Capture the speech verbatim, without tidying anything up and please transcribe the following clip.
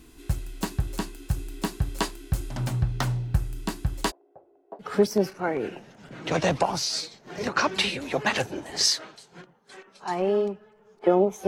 Christmas party. You're their boss. They look up to you. You're better than this. I don't think